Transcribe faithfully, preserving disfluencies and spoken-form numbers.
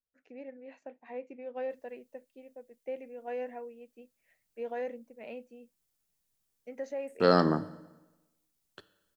الكبير اللي بيحصل في حياتي بيغير طريقة تفكيري، فبالتالي بيغير هويتي، بيغير انتماءاتي. انت شايف ايه؟ فاهمة.